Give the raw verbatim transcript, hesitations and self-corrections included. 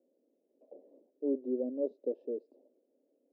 у девяносто шесть